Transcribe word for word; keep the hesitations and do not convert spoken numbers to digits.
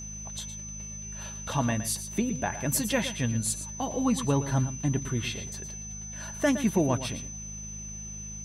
Comments, feedback and suggestions are always welcome and appreciated. Thank you for watching.